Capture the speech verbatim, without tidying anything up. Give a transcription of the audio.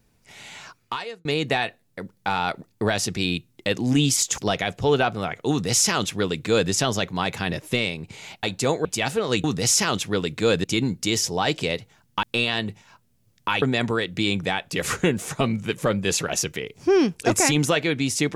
I have made that uh, recipe at least, like, I've pulled it up and like, oh, this sounds really good. This sounds like my kind of thing. I don't definitely, oh, this sounds really good. Didn't dislike it. And I remember it being that different from the, from this recipe. Hmm, okay. It seems like it would be super